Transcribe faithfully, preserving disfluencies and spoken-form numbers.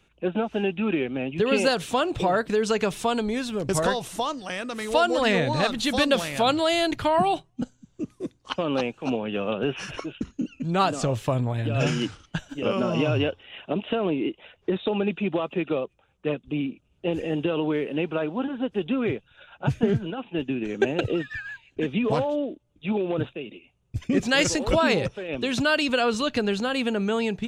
There's nothing to do there, man. You there was that fun park. There's like a fun amusement park. It's called Funland. I mean, Funland. What, what do you want? Haven't you Funland. been to Funland, Carl? Funland, come on, y'all. This, this, Not no. so Funland. Yeah, huh? yeah, yeah, no, yeah, yeah. I'm telling you, there's so many people I pick up that be in, in Delaware, and they be like, "What is it to do here?" I say, "There's nothing to do there, man. It's, if you what? old, you won't want to stay there." It's nice and quiet. There's not even. I was looking. There's not even a million people.